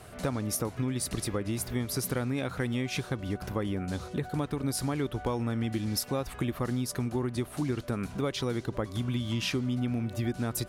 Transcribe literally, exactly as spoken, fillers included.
Там они столкнулись с противодействием со стороны охраняющих объект военных. Легкомоторный самолет упал на мебельный склад в калифорнийском городе Фуллертон. Два человека погибли, еще минимум девятнадцать